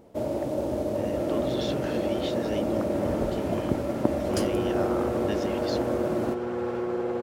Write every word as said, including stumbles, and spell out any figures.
É, todos os surfistas aí do mundo que põem aí a desejo de surfar.